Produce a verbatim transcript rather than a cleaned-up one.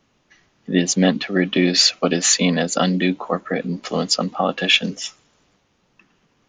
It is meant to reduce what is seen as undue corporate influence on politicians.